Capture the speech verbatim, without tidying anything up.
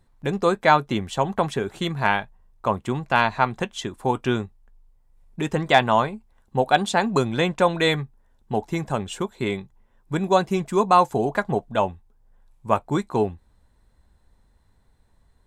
Đấng tối cao tìm sống trong sự khiêm hạ, còn chúng ta ham thích sự phô trương. Đức Thánh Cha nói, một ánh sáng bừng lên trong đêm, một thiên thần xuất hiện, vinh quang Thiên Chúa bao phủ các mục đồng. Và cuối cùng,